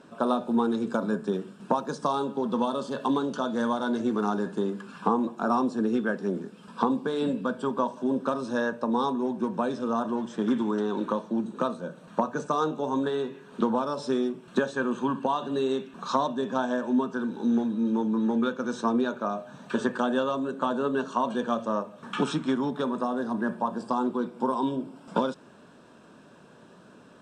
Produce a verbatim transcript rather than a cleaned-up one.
कला कुमा नहीं कर लेते, पाकिस्तान को दोबारा से अमन का गहवारा नहीं बना लेते, हम आराम से नहीं बैठेंगे। हम पे इन बच्चों का खून कर्ज है। तमाम लोग जो बाईस हजार लोग शहीद हुए हैं उनका खून कर्ज है। पाकिस्तान को हमने दोबारा से, जैसे रसूल पाक ने एक ख्वाब देखा है उम्मत मुमलकत इस्लामिया का, जैसे कायद-ए-आज़म कायद-ए-आज़म ने ख्वाब देखा था, उसी की रूह के मुताबिक हमने पाकिस्तान को एक पुरअमन और